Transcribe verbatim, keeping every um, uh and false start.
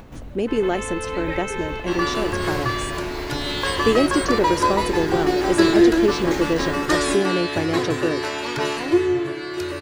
may be licensed for investment and insurance products. The Institute of Responsible Wealth is an educational division of C N A Financial Group.